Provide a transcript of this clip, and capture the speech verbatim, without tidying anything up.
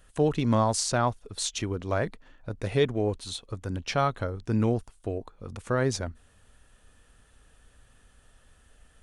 forty miles south of Stewart Lake, at the headwaters of the Nechako, the North Fork of the Fraser.